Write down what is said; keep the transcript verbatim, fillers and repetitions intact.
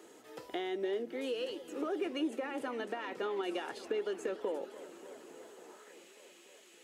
And then create. Look at these guys on the back. Oh my gosh, they look so cool.